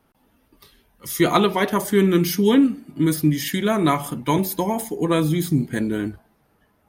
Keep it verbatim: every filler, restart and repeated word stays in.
Für alle weiterführenden Schulen müssen die Schüler nach Donsdorf oder Süßen pendeln.